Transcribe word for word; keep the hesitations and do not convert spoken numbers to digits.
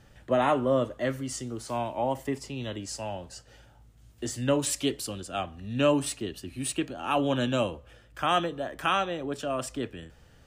But I love every single song, all fifteen of these songs. There's no skips on this album. No skips. If you skip it, I want to know. Comment that. Comment what y'all skipping.